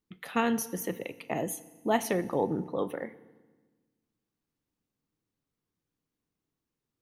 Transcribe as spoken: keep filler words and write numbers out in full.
conspecific, as lesser golden plover.